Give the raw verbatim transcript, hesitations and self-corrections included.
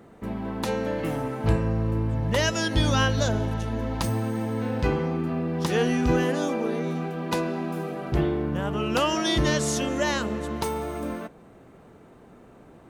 Never knew I loved you till you went away. Now the loneliness surrounds me.